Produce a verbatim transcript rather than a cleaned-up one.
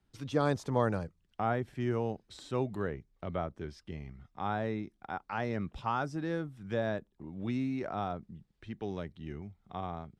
The Giants tomorrow night. I feel so great about this game. I I am positive that we, uh, people like you, uh,